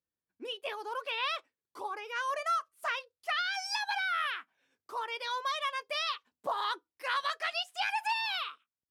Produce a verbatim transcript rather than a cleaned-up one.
見て驚け、これが俺の最強ラブだ。これでお前らなんてボッカボカにしてやるぜ。